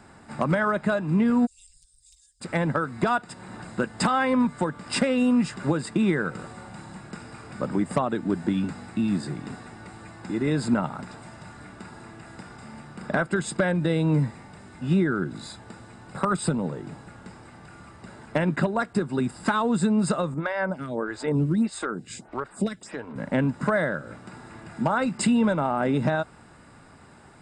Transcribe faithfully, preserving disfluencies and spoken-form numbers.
America knew in her gut the time for change was here. But we thought it would be easy. It is not. After spending years, personally and collectively, thousands of man-hours in research, reflection, and prayer, my team and I have